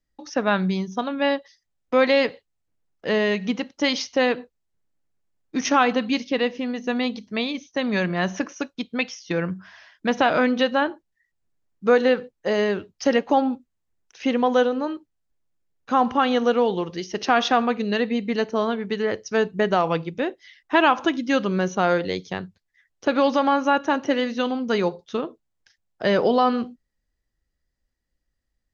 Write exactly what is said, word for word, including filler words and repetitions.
çok seven bir insanım ve böyle e, gidip de işte üç ayda bir kere film izlemeye gitmeyi istemiyorum. Yani sık sık gitmek istiyorum. Mesela önceden böyle e, telekom firmalarının kampanyaları olurdu. İşte çarşamba günleri bir bilet alana bir bilet ve bedava gibi. Her hafta gidiyordum mesela öyleyken. Tabii o zaman zaten televizyonum da yoktu. E, olan